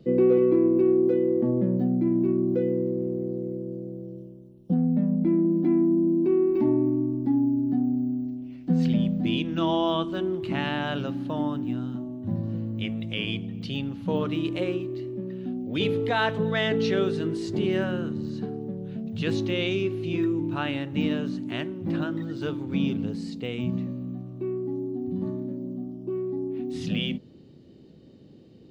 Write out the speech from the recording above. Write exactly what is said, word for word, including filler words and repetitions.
Sleepy Northern California in eighteen forty-eight. We've got ranchos and steers, just a few pioneers, and tons of real estate. Sleep